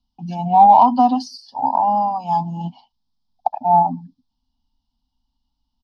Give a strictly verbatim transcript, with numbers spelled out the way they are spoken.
يعني هو اه درس واه يعني آم،